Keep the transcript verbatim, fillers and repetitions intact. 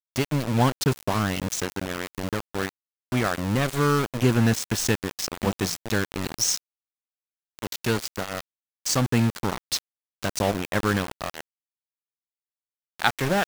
didn't want to find, says the narrator. Don't worry, we are never given the specifics of what this dirt is. It's just uh, something corrupt. That's all we ever know about it. After that,